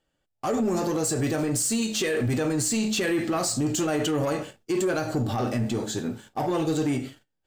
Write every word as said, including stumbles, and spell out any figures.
আৰু মোৰ হাতত আছে vitamin C vitamin C cherry plus নিউট্ৰেলাইটৰ হয় এটো এটা খুব ভাল এন্টিঅক্সিডেন্ট আপোনালোকে যদি